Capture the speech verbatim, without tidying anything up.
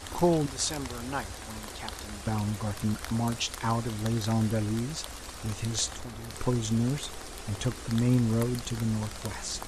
cold December night when Captain Baumgarten marched out of Les Andelys with his twenty prisoners and took the main road to the northwest.